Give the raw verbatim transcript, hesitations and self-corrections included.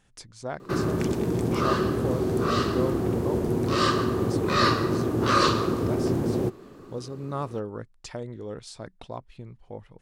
It's exactly something was another rectangular cyclopean portal